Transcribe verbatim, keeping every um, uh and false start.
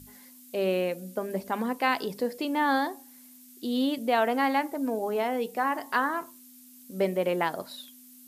eh, donde estamos acá y estoy obstinada y de ahora en adelante me voy a dedicar a vender helados.